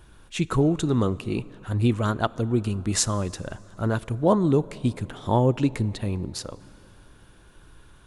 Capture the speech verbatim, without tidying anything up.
She called to the monkey, and he ran up the rigging beside her, and after one look he could hardly contain himself.